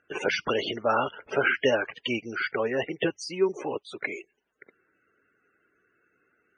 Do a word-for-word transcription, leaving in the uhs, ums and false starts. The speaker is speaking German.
Versprechen war, verstärkt gegen Steuerhinterziehung vorzugehen.